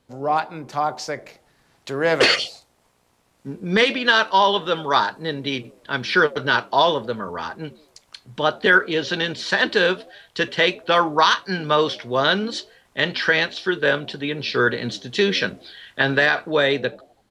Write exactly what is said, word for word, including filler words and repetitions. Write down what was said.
rotten, toxic derivatives. Maybe not all of them rotten. Indeed, I'm sure not all of them are rotten. But there is an incentive to take the rottenmost ones and transfer them to the insured institution. And that way, the